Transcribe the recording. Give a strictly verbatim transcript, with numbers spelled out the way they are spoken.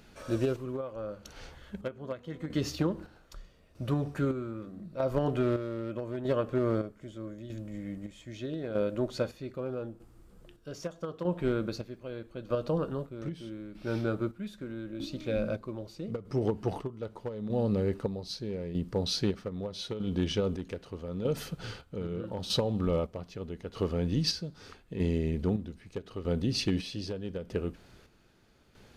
de bien vouloir euh, répondre à quelques questions. Donc, euh, avant de, d'en venir un peu euh, plus au vif du, du sujet, euh, donc ça fait quand même un, un certain temps que, bah, ça fait près, près de vingt ans maintenant, que, que, même un peu plus que le, le cycle a, a commencé. Bah pour, pour Claude Lacroix et moi, on avait commencé à y penser, enfin moi seul déjà dès quatre-vingt-neuf, euh, mmh. ensemble à partir de quatre-vingt-dix, et donc depuis quatre-vingt-dix, il y a eu six années d'interruption.